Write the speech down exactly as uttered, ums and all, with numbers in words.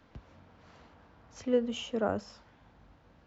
следующий раз